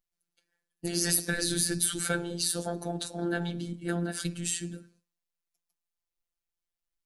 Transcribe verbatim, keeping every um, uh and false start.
Les espèces de cette sous-famille se rencontrent en Namibie et en Afrique du Sud.